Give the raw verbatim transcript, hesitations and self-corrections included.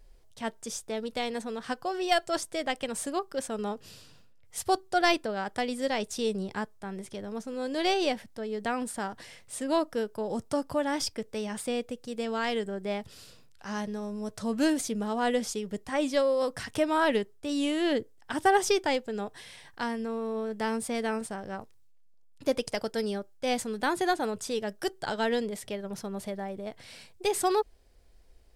キャッチしてみたいな、その運び屋としてだけのすごくそのスポットライトが当たりづらい地位にあったんですけども、そのヌレイエフというダンサーすごくこう男らしくて野生的でワイルドで、あのもう飛ぶし回るし舞台上を駆け回るっていう新しいタイプの、あの男性ダンサーが出てきたことによって、その男性ダンサーの地位がぐっと上がるんですけれども、その世代ででその